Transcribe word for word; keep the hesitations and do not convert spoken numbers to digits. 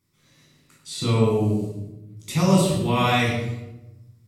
So tell us why